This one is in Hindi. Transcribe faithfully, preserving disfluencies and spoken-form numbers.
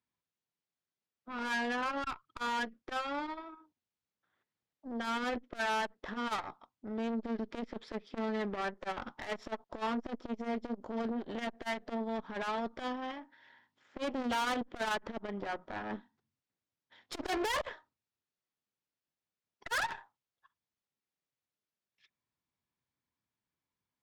हरा आटा लाल पराठा मिलजुल के सब सखियों ने बांटा। ऐसा कौन सा चीज है जो गोल रहता है तो वो हरा होता है, फिर लाल पराठा बन जाता है? चुकंदर। हाँ?